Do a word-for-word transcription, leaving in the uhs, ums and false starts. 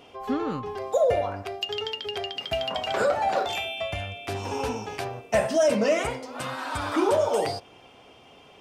Hmm. Oh. A playmat? Cool!